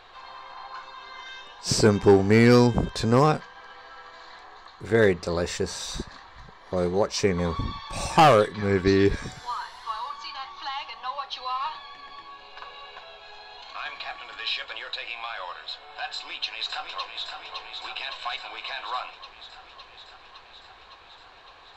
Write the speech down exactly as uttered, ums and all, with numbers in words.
Simple meal tonight, very delicious. We're watching a pirate movie. What? I won't see that flag and know what you are? I'm captain of this ship and you're taking my orders. That's Leech and his cutthroats. We can't fight and we can't run.